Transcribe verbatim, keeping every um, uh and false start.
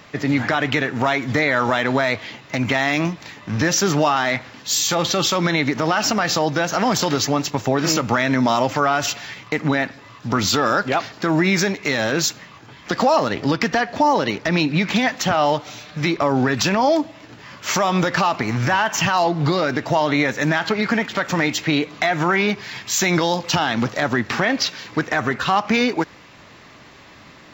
And you've got to get it right there, right away. And gang, this is why so, so, so many of you, the last time I sold this, I've only sold this once before. This is a brand new model for us. It went berserk. Yep. The reason is the quality. Look at that quality. I mean, you can't tell the original from the copy. That's how good the quality is. And that's what you can expect from H P every single time, with every print, with every copy, with